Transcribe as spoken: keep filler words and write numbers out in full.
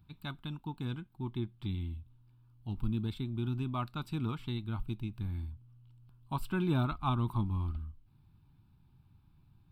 Captain কুকের কুটিরটি। ঔপনিবেশিক বিরোধী বার্তা ছিল সেই গ্রাফিতিতে। অস্ট্রেলিয়ার আরও খবর।